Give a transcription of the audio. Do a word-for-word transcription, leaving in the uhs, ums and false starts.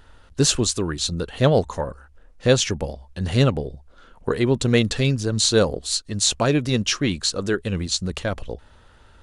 This was the reason that Hamilcar, Hasdrubal, and Hannibal were able to maintain themselves in spite of the intrigues of their enemies in the capital.